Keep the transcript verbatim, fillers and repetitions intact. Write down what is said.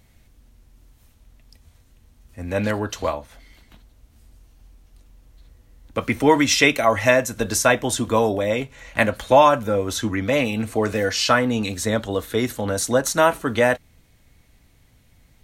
And then there were twelve. But before we shake our heads at the disciples who go away and applaud those who remain for their shining example of faithfulness, let's not forget